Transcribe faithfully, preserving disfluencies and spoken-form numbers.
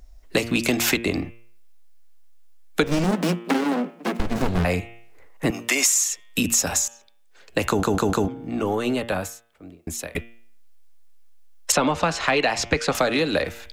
like we can fit in. But we know deep down that it is a lie, and this eats us, like a go go go gnawing at us from the inside. Some of us hide aspects of our real life,